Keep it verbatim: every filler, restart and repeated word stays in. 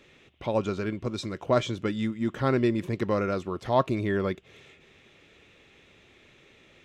apologize, I didn't put this in the questions, but you, you kind of made me think about it as we're talking here. Like,